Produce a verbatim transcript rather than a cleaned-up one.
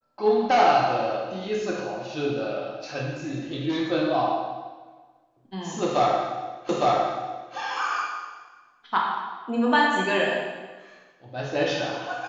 工大的第一次考试的成绩平均分啊，嗯，四分儿，四分儿。好，你们班几个人？我们班三十啊。